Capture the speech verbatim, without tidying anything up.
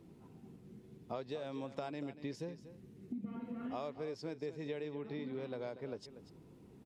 और मुल्तानी मिट्टी से, और फिर इसमें देसी जड़ी बूटी जो है लगा के लच्छा